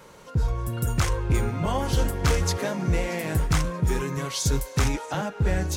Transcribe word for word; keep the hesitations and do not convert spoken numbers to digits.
И может быть ко мне вернешься ты опять.